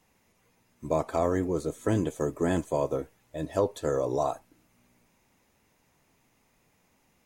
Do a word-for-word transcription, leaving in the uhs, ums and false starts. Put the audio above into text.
Bokhari was a friend of her grandfather and helped her a lot.